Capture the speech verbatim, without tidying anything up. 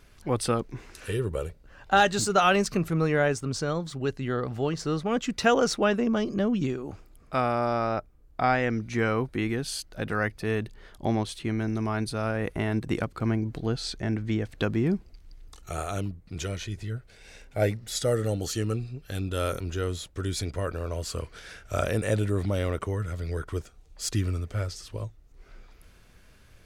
What's up? Hey, everybody. Uh, just so the audience can familiarize themselves with your voices, why don't you tell us why they might know you? Uh, I am Joe Begas. I directed Almost Human, The Mind's Eye, and the upcoming Bliss and V F W. Uh, I'm Josh Ethier. I started Almost Human, and uh, I'm Joe's producing partner and also uh, an editor of my own accord, having worked with Steven in the past as well.